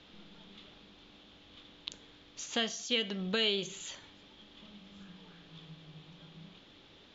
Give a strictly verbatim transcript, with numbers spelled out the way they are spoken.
сосед бэйс